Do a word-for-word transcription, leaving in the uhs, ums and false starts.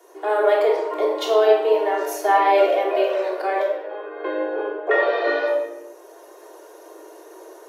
Um, I could enjoy being outside and being in the garden.